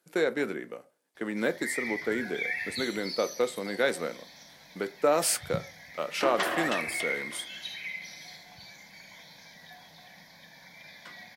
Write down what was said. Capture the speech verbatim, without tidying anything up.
tajā biedrībā, ka viņi netic varbūt tā ideja. Mēs negribam tādu personīgi aizvainot. Bet tas, ka šāds finansējums